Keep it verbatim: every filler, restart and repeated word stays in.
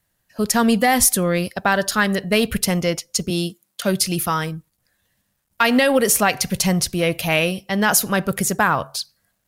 who'll tell me their story about a time that they pretended to be totally fine. I know what it's like to pretend to be okay, and that's what my book is about.